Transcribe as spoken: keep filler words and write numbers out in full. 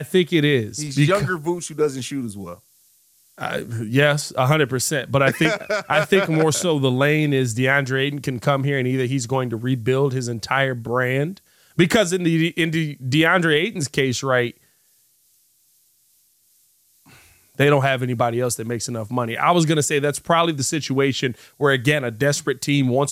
I think it is. He's because, younger Vooch who doesn't shoot as well. Uh, yes, one hundred percent. But I think I think more so the lane is DeAndre Ayton can come here and either he's going to rebuild his entire brand. Because in the in the DeAndre Ayton's case, right, they don't have anybody else that makes enough money. I was going to say that's probably the situation where, again, a desperate team wants